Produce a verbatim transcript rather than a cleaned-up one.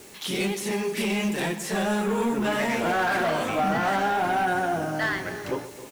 คิดถึงเพียงแต่เธอรู้ไหม